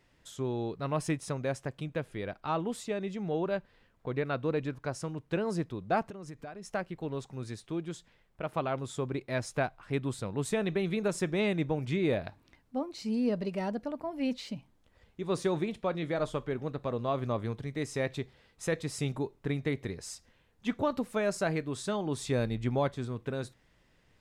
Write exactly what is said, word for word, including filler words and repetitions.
na nossa edição desta quinta-feira. A Luciane de Moura, coordenadora de Educação no Trânsito da Transitar, está aqui conosco nos estúdios para falarmos sobre esta redução. Luciane, bem-vinda à C B N, bom dia. Bom dia, obrigada pelo convite. E você, ouvinte, pode enviar a sua pergunta para o nove nove um, três sete, sete cinco três três. De quanto foi essa redução, Luciane, de mortes no trânsito